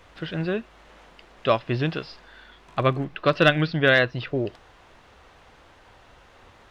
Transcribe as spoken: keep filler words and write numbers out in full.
Fischinsel? Doch, wir sind es. Aber gut, Gott sei Dank müssen wir da jetzt nicht hoch.